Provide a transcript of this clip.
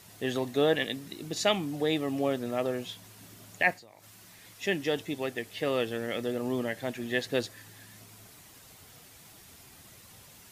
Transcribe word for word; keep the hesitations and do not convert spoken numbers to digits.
There's a good, and but some waver more than others. That's all. Shouldn't judge people like they're killers or they're, or they're going to ruin our country just because